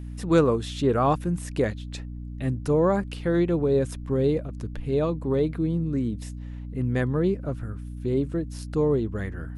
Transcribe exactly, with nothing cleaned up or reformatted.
willows she had often sketched, and Dora carried away a spray of the pale gray-green leaves in memory of her favorite story writer.